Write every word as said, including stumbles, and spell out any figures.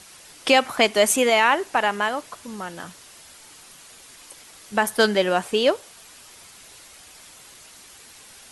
¿Qué objeto es ideal para magos con maná? ¿Bastón del vacío?